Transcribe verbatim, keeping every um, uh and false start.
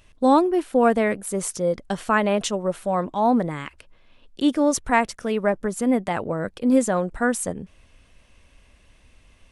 Long before there existed a financial reform almanac, Eagles practically represented that work in his own person.